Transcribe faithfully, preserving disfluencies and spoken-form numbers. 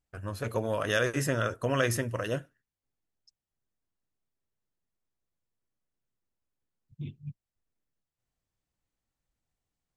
Pues no sé cómo, allá le dicen, ¿cómo le dicen por allá?